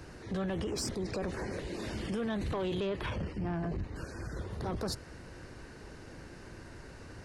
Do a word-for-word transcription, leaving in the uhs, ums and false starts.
Doon nag-i-sticker. Doon ang toilet na tapos